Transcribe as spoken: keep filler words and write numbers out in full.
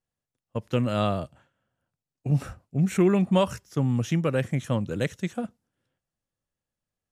Habe dann eine um Umschulung gemacht zum Maschinenbautechniker und Elektriker.